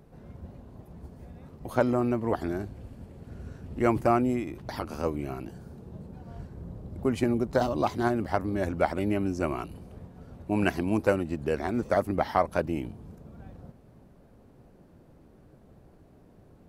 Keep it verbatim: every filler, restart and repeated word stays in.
وخلونا بروحنا. يوم ثاني حققوا ويانا كل شيء. قلت له والله احنا هاي بحر المياه البحرينيه من زمان، مو من الحين، مو تونا جدا، احنا تعرف البحار قديم.